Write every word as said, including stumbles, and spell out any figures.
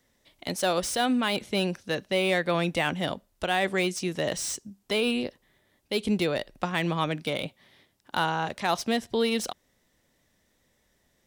And so some might think that they are going downhill, but I raise you this. They they can do it behind Mouhamed Gueye. Uh, Kyle Smith believes